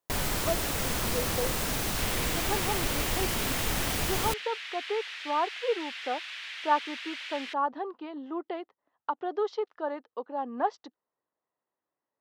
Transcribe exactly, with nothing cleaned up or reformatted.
जखन हम देखै छी जे हमसभ कतेक स्वार्थी रूपसँ प्राकृतिक संसाधनकेँ लूटैत आ प्रदूषित करैत ओकरा नष्ट